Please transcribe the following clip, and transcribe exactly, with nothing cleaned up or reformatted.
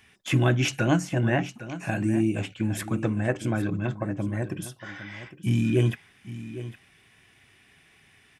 Tinha uma distância, né? Ali, acho que uns cinquenta metros, mais ou menos, quarenta metros. E a gente